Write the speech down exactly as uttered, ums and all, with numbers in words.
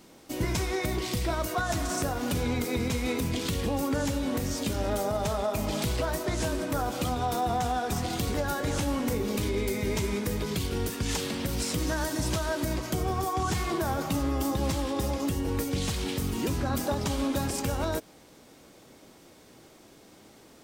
Kata kong gasgas